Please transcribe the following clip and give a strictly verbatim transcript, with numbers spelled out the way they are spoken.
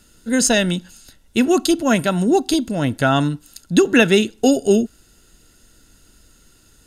Sami. Et Wookie point com, Wookie point com, W O O